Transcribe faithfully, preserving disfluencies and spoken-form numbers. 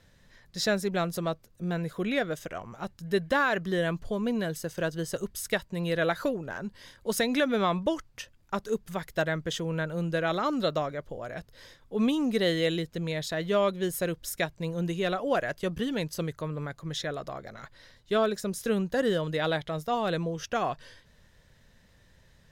Det känns ibland som att människor lever för dem. Att det där blir en påminnelse för att visa uppskattning i relationen. Och sen glömmer man bort att uppvakta den personen under alla andra dagar på året. Och min grej är lite mer så här, jag visar uppskattning under hela året. Jag bryr mig inte så mycket om de här kommersiella dagarna. Jag liksom struntar i om det är alla hjärtans dag eller mors dag.